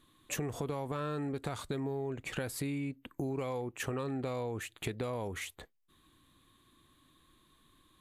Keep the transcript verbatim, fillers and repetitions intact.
چون خداوند به تخت ملک رسید او را چنان داشت که داشت.